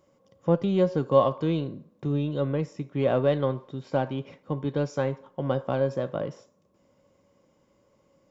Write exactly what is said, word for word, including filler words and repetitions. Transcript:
Forty years ago, after doing, doing a maths degree, I went on to study computer science on my father's advice.